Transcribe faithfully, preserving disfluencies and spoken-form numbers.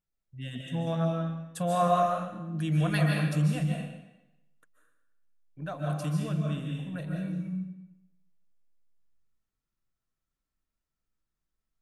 Thì cho cho vì món này là món chính ấy, bún đậu món chính luôn, vì hôm nay cũng